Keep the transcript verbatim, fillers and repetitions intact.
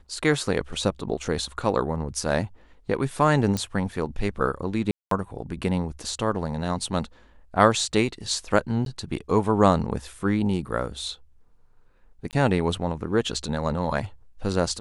Scarcely a perceptible trace of color, one would say, yet we find in the Springfield paper a leading article beginning with the startling announcement, "Our state is threatened to be overrun with free Negroes." The county was one of the richest in Illinois, possessed